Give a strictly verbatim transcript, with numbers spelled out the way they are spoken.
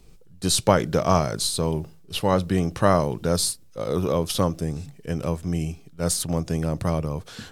despite the odds. So as far as being proud, that's uh, of something and of me, that's one thing I'm proud of.